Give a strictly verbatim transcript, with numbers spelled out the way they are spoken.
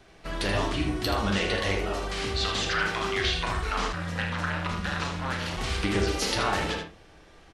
To help you dominate at Halo. So strap on your Spartan armor and grab a battle rifle. Because it's time